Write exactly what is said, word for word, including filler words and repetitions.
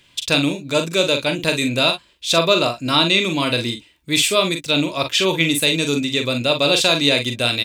ಷ್ಠನು ಗದ್ಗದ ಕಂಠದಿಂದ ಶಬಲ ನಾನೇನು ಮಾಡಲಿ, ವಿಶ್ವಾಮಿತ್ರನು ಅಕ್ಷೌಹಿಣಿ ಸೈನ್ಯದೊಂದಿಗೆ ಬಂದ ಬಲಶಾಲಿಯಾಗಿದ್ದಾನೆ.